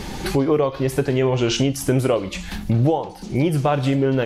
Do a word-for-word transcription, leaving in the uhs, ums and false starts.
Twój urok, niestety nie możesz nic z tym zrobić. Błąd, nic bardziej mylnego.